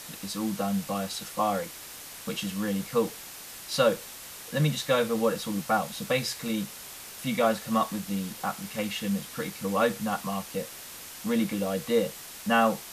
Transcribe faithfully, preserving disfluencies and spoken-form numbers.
is all done via Safari, which is really cool. So let me just go over what it's all about. So basically, if you guys come up with the application, it's pretty cool. Open App Market, really good idea. Now